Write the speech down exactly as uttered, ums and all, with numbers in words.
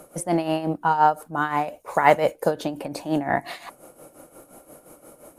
is the name of my private coaching container.